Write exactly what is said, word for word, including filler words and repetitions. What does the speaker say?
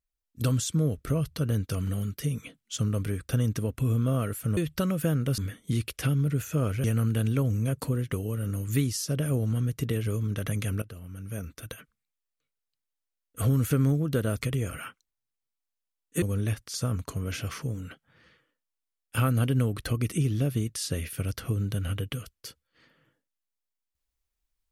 De småpratade inte om någonting, som de brukade inte vara på humör för något. Utan att vända sig gick Tamaru före genom den långa korridoren och visade Aomame till det rum där den gamla damen väntade. Hon förmodade att det göra. En lättsam konversation. Han hade nog tagit illa vid sig för att hunden hade dött.